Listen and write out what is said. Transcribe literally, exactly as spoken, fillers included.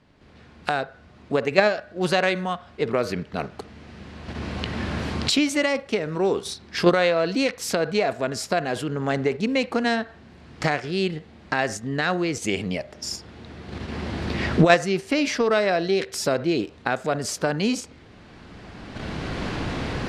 و دیگه وزرای ما ابراز امتنان کن. چیزی را که امروز شورای عالی اقتصادی افغانستان از اون نمایندگی میکنه تغییر از نوع ذهنیت است. وظیفه شورای عالی اقتصادی افغانستانی است